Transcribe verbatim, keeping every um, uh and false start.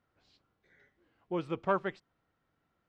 was the perfect